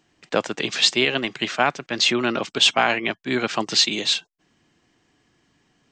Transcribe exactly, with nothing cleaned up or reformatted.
dat het investeren in private pensioenen of besparingen pure fantasie is.